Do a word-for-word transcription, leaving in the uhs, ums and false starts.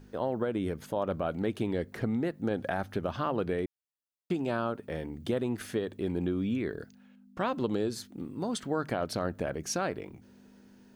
already have thought about making a commitment after the holiday, working out and getting fit in the new year. Problem is, most workouts aren't that exciting.